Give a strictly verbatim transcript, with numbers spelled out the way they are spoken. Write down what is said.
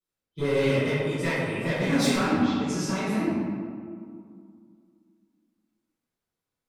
Yeah, yeah, yeah, e exactly, exactly, Yeah, it's and strange. It's the same thing.